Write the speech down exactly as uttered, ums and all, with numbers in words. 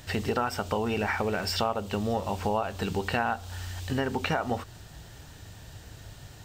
في دراسة طويلة حول أسرار الدموع وفوائد البكاء أن البكاء مفيد